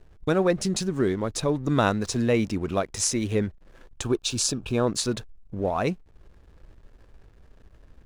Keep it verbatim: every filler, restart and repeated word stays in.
When I went into the room, I told the man that a lady would like to see him, to which he simply answered, "Why?"